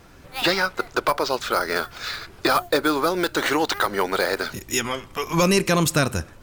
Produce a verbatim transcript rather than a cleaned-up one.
Ja, ja, de, de papa zal het vragen, ja. Ja, hij wil wel met de grote camion rijden. Ja, maar wanneer kan hem starten?